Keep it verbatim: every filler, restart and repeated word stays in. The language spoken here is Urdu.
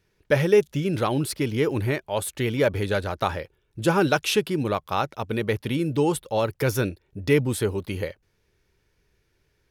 پہلے تین راؤنڈز کے لیے انہیں آسٹریلیا بھیجا جاتا ہے جہاں لکشیا کی ملاقات اپنے بہترین دوست اور کزن ڈیبو سے ہوتی ہے۔